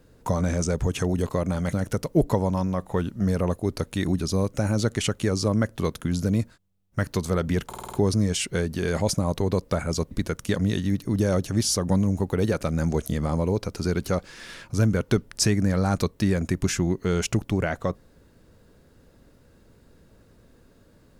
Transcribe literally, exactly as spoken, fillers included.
nehezebb, hogyha úgy akarná meg. Tehát oka van annak, hogy miért alakultak ki úgy az adattárházak, és aki azzal meg tudod küzdeni, meg tudod vele birkózni, és egy használható adattárházat pitett ki, ami egy, ugye, hogyha visszagondolunk, akkor egyáltalán nem volt nyilvánvaló. Tehát azért, hogyha az ember több cégnél látott ilyen típusú struktúrákat,